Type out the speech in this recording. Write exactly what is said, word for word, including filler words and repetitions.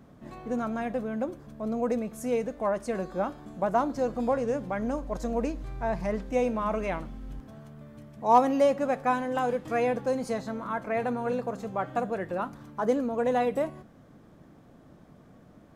ഇത് നന്നായിട്ട് വീണ്ടും ഒന്നും കൂടി മിക്സ് ചെയ്ത് കുഴച്ചെടുക്കുക. ബദാം ചേർക്കുമ്പോൾ ഇത് ബണ്ണ് കുറച്ചും കൂടി ഹെൽത്തിയായി മാറുകയാണ്. ഓവനിലേക്ക് വെക്കാനുള്ള ഒരു ട്രേ എടുത്തതിന് ശേഷം ആ ട്രേയുടെ മുകളിൽ കുറച്ച് ബട്ടർ പുരട്ടുക. അതിൽ മുകളിലായിട്ട്